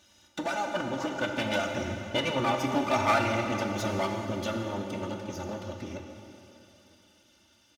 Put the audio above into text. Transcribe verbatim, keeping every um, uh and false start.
तुम्हारा ऊपर गुस्ल करते हुए आते हैं। यानी मुनाफिकों का हाल यह है कि जब मुसलमानों को जंग में उनकी मदद की ज़रूरत होती है